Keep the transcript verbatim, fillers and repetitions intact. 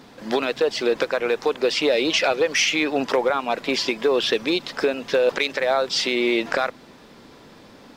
bunătățile pe care le pot găsi aici. Avem și un program artistic deosebit, când printre alții Carp